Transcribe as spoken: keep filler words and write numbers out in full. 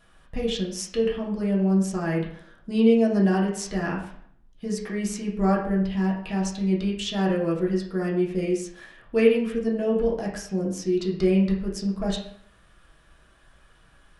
Patience stood humbly on one side, leaning on the knotted staff, his greasy, broad-brimmed hat casting a deep shadow over his grimy face, waiting for the noble excellency to deign to put some question.